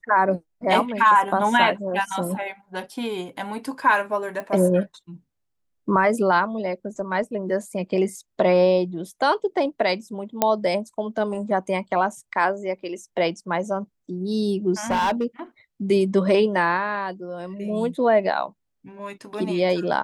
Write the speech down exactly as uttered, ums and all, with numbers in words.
caro, É realmente, as caro, não é? passagens, Para nós assim. sairmos daqui, é muito caro o valor da passagem. É. Mas lá, mulher, coisa mais linda, assim, aqueles prédios. Tanto tem prédios muito modernos, como também já tem aquelas casas e aqueles prédios mais antigos, Uhum, sabe? De, do reinado. É sim, muito legal. muito Queria bonito. ir lá.